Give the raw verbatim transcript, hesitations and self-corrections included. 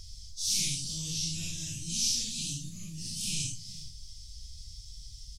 Sento oggi parlare di scioglimento proprio perché